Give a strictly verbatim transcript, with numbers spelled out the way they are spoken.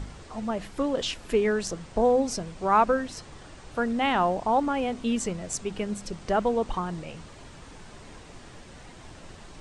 all my foolish fears of bulls and robbers, for now all my uneasiness begins to double upon me.